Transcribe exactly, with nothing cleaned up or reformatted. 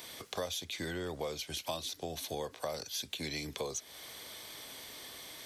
The prosecutor was responsible for prosecuting both